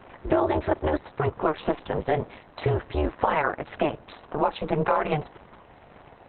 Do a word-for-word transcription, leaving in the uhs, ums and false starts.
buildings with no sprinkler systems, and too few fire escapes. The Washington Guardian's